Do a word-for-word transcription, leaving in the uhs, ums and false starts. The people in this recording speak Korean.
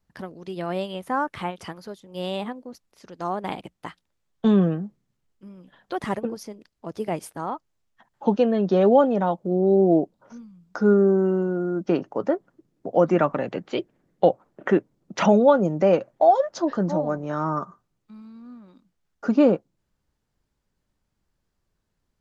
그럼 우리 여행에서 갈 장소 중에 한 곳으로 넣어놔야겠다. 음. 음, 또 다른 그- 곳은 어디가 있어? 거기는 예원이라고 음, 그게 있거든? 뭐 음, 어디라 그래야 되지? 어, 그 정원인데 엄청 큰 어, 정원이야. 음, 그게